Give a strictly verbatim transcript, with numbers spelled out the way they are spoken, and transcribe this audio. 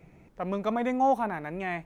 แต่มึงก็ไม่ได้โง่ขนาดนั้นไง